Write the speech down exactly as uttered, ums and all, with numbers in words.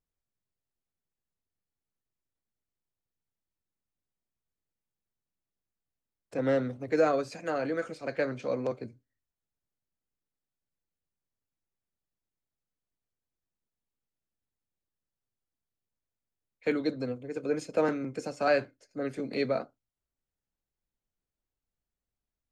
تمام، احنا كده بس احنا اليوم يخلص على كام ان شاء الله كده؟ حلو جدا، احنا كده فاضل لسه تمانية تسعة ساعات، نعمل فيهم ايه بقى؟